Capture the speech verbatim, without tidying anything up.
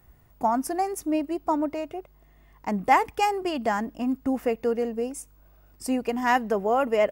consonants may be permutated, and that can be done in two factorial ways. So, you can have the word where